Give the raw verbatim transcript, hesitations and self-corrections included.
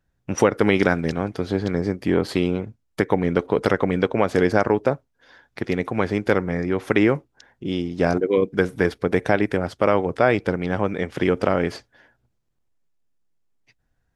un fuerte muy grande, ¿no? Entonces, en ese sentido, sí, te recomiendo, co- te recomiendo como hacer esa ruta que tiene como ese intermedio frío y ya luego des- después de Cali te vas para Bogotá y terminas en en frío otra vez.